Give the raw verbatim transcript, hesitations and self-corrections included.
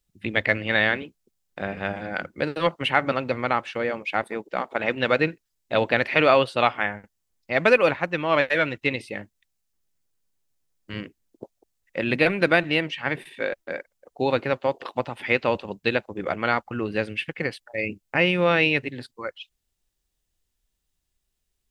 في مكان هنا يعني. آه بنروح مش عارف بنأجر ملعب شويه ومش عارف ايه وبتاع، فلعبنا بدل. آه، وكانت حلوه قوي الصراحه يعني. هي بدل الى حد ما قريبه من التنس يعني. مم. اللي جامده بقى اللي هي مش عارف، آه، كوره كده بتقعد تخبطها في حيطه وتفضلك، وبيبقى الملعب كله ازاز، مش فاكر اسمها ايه. ايوه هي دي الاسكواش.